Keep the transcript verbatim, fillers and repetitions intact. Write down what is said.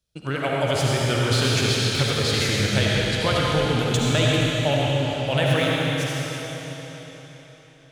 Obviously, the researchers cover this issue in the paper. It's quite important that to make on, on every